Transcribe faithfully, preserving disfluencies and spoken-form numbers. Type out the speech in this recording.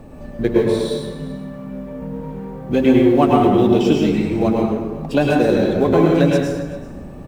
Because when you want to do the Shuddhi, you want to cleanse their lives, what are you cleansing?